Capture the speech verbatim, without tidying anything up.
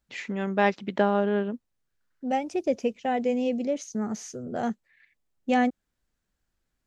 düşünüyorum. Belki bir daha ararım. Bence de tekrar deneyebilirsin aslında. Yani